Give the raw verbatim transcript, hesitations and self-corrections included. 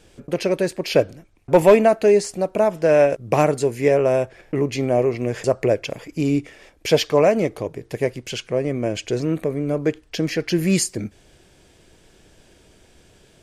Do czego to jest potrzebne? Bo wojna to jest naprawdę bardzo wiele ludzi na różnych zapleczach i przeszkolenie kobiet, tak jak i przeszkolenie mężczyzn, powinno być czymś oczywistym.